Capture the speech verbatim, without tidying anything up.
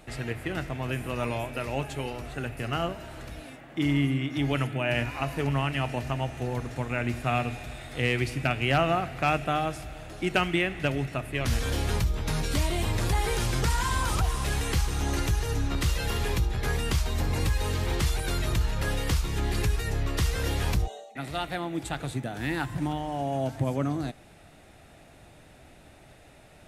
de selección, estamos dentro de los, de los ocho seleccionados. Y, y bueno, pues hace unos años apostamos por, por realizar eh, visitas guiadas, catas y también degustaciones. Nosotros hacemos muchas cositas, ¿eh? Hacemos, pues bueno...